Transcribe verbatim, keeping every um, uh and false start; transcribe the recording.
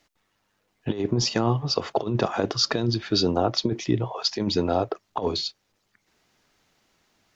Lebensjahres aufgrund der Altersgrenze für Senatsmitglieder aus dem Senat aus.